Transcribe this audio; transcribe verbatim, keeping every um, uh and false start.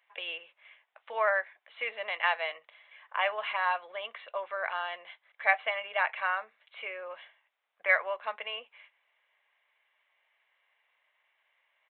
for Susan and Evan. I will have links over on craft sanity dot com to Barrett Wool Company.